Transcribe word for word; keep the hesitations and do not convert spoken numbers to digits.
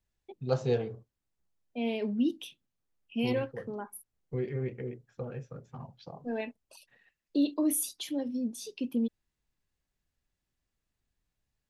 La série. Euh, Week Hero Oui, ouais. Class. Oui, oui, oui, ça, ça, ça, ça, ça. Ouais, ouais. Et aussi, tu m'avais dit que t'aimais